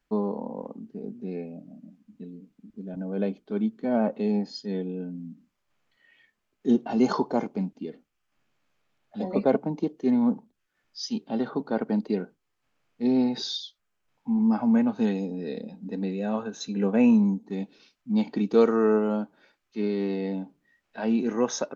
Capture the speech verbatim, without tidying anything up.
de, de, de, de la novela histórica es el, el Alejo Carpentier. Alejo ¿Alejo? Carpentier tiene un... Sí, Alejo Carpentier. Es más o menos de, de, de mediados del siglo veinte, un escritor que hay Rosa,